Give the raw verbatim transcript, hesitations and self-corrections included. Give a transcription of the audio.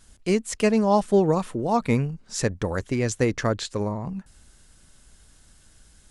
"It's getting awful rough walking," said Dorothy as they trudged along.